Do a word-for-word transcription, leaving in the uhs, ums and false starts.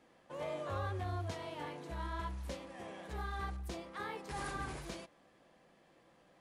On the way I dropped it, dropped it, I dropped it.